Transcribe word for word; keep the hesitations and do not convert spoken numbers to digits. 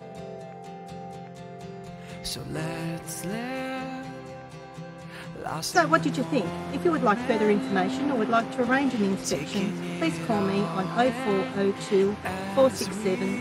So what did you think? If you would like further information or would like to arrange an inspection, please call me on oh four oh two, four six seven